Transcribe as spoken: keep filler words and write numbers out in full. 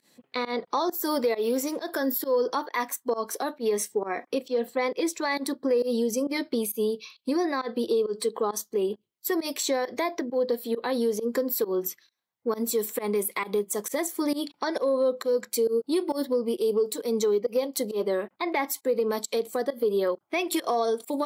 And also they are using a console of Xbox or P S four. If your friend is trying to play using their P C, you will not be able to cross-play. So make sure that the both of you are using consoles. Once your friend is added successfully on Overcooked two, you both will be able to enjoy the game together. And that's pretty much it for the video. Thank you all for watching.